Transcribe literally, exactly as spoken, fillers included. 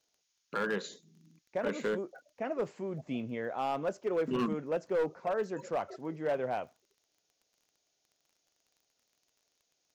Burgers. Kind of, a sure. food, kind of a food theme here. Um, let's get away from mm. food. Let's go cars or trucks. What would you rather have?